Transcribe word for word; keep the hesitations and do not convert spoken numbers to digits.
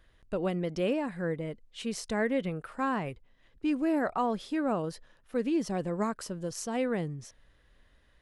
But when Medea heard it, she started and cried, "Beware, all heroes, for these are the rocks of the Sirens."